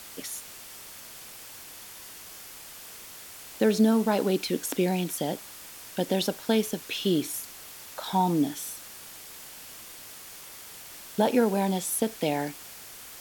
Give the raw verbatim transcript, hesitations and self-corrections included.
Yes. There's no right way to experience it, but there's a place of peace, calmness. Let your awareness sit there